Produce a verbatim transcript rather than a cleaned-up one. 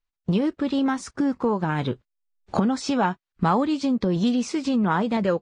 ニュープリマス空港がある。この市は、マオリ人とイギリス人の間で行